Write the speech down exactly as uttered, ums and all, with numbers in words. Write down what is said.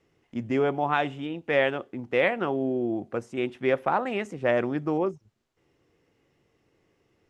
e deu hemorragia interna, interna, o paciente veio à falência, já era um idoso.